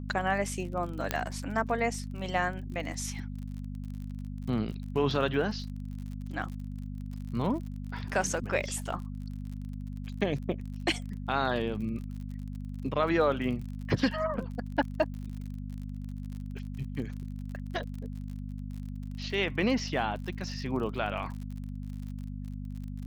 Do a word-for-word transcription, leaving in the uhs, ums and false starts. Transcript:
canales y góndolas. Nápoles, Milán, Venecia. ¿Puedo usar ayudas? No. ¿No? Cosa questo. Ah, um, ravioli. Che, Venecia, estoy casi seguro, claro.